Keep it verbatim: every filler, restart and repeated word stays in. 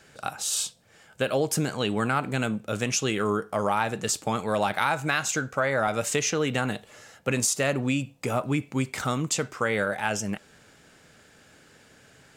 us. That ultimately we're not going to eventually ar- arrive at this point where like, I've mastered prayer, I've officially done it. But instead we go, we we come to prayer as an